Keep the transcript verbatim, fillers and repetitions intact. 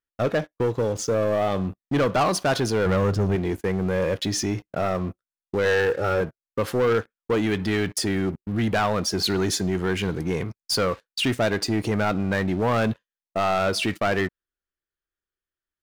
Okay, cool, cool. So, um, you know, balance patches are a relatively new thing in the F G C, um, where uh, before what you would do to rebalance is release a new version of the game. So Street Fighter two came out in ninety-one, uh, Street Fighter